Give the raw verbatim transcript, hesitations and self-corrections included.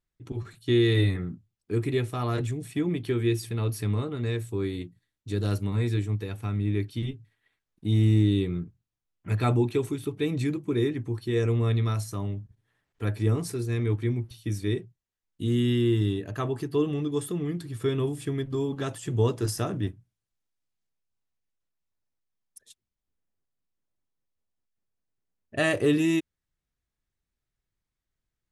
porque eu queria falar de um filme que eu vi esse final de semana, né? Foi Dia das Mães, eu juntei a família aqui e acabou que eu fui surpreendido por ele, porque era uma animação para crianças, né? Meu primo que quis ver. E acabou que todo mundo gostou muito, que foi o novo filme do Gato de Botas, sabe? É, ele